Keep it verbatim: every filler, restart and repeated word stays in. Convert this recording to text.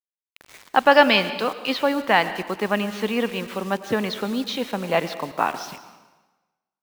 A pagamento, i suoi utenti potevano inserirvi informazioni su amici e familiari scomparsi.